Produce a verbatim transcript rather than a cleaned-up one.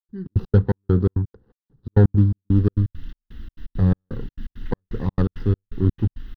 yapamıyordum. Zombi gibiydim. Ee, baş ağrısı, uyku